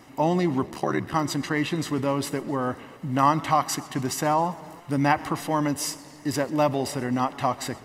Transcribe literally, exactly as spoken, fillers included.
only reported concentrations were those that were non-toxic to the cell, then that performance is at levels that are not toxic